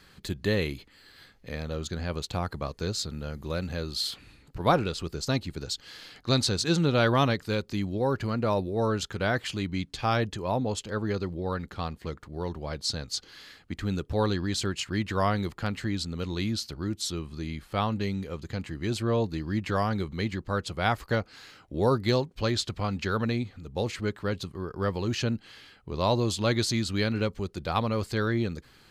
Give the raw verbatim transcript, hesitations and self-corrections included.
today. And I was going to have us talk about this, and uh, Glenn has provided us with this. Thank you for this. Glenn says, isn't it ironic that the war to end all wars could actually be tied to almost every other war and conflict worldwide since? Between the poorly researched redrawing of countries in the Middle East, the roots of the founding of the country of Israel, the redrawing of major parts of Africa, war guilt placed upon Germany, the Bolshevik Revolution, with all those legacies, we ended up with the domino theory and the